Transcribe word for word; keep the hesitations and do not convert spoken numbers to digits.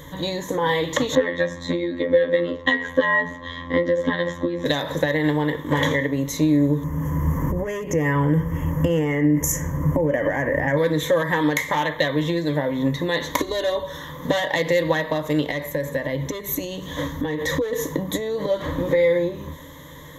used my t-shirt just to get rid of any excess and just kind of squeeze it out because I didn't want it, my hair to be too way down and or whatever. I, I wasn't sure how much product I was using, if I was using too much, too little, but I did wipe off any excess that I did see. My twists do look very